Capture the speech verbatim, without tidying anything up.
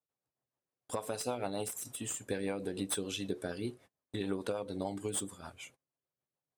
Professeur à l'Institut supérieur de liturgie de Paris, il est l'auteur de nombreux ouvrages.